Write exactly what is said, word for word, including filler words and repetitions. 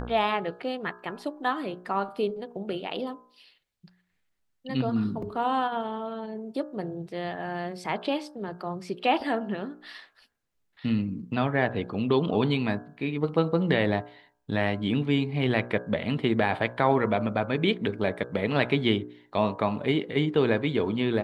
ra được cái mạch cảm xúc đó thì coi phim nó cũng bị gãy lắm. Nó cũng Ừm. không có ờ, giúp mình ờ, xả stress mà còn stress hơn nữa. Ừ, nói ra thì cũng đúng. Ủa nhưng mà cái vấn vấn vấn đề là là diễn viên hay là kịch bản thì bà phải câu rồi bà mà bà mới biết được là kịch bản là cái gì. Còn còn ý ý tôi là ví dụ như là